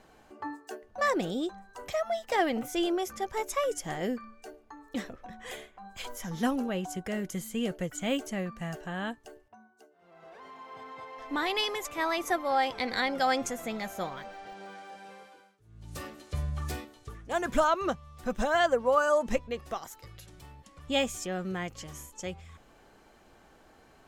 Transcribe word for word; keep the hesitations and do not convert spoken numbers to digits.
Mummy, can we go and see Mister Potato? It's a long way to go to see a potato, Peppa. My name is Kelly Savoy and I'm going to sing a song. Nanny Plum, prepare the royal picnic basket. Yes, Your Majesty.